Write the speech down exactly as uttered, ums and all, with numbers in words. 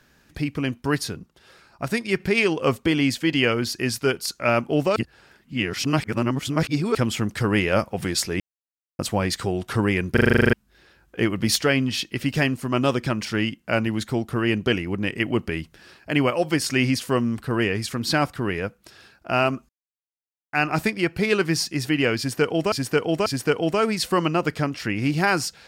people in Britain. I think the appeal of Billy's videos is that um, although he comes from Korea, obviously, that's why he's called Korean Billy. It would be strange if he came from another country and he was called Korean Billy, wouldn't it? It would be. Anyway, obviously he's from Korea. He's from South Korea. Um, and I think the appeal of his, his videos is that although is that although is that although he's from another country, he has